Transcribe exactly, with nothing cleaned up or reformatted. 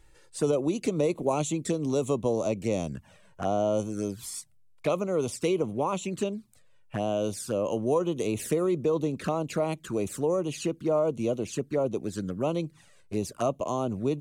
so that we can make Washington livable again. Uh, the governor of the state of Washington has uh, awarded a ferry building contract to a Florida shipyard. The other shipyard that was in the running is up on Whidbey